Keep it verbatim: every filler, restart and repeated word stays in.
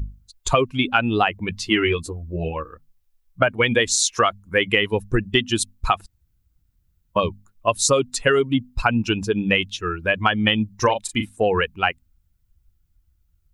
totally unlike materials of war. But when they struck, they gave off prodigious puffs of smoke, of so terribly pungent in nature that my men dropped before it like